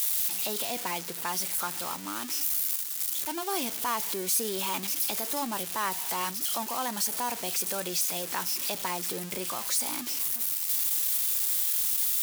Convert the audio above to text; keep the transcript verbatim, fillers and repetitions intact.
eikä epäilty pääse katoamaan. Tämä vaihe päättyy siihen, että tuomari päättää, onko olemassa tarpeeksi todisteita epäiltyyn rikokseen.